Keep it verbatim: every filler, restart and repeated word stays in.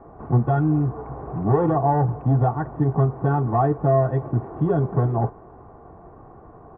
Und dann würde auch dieser Aktienkonzern weiter existieren können. Auch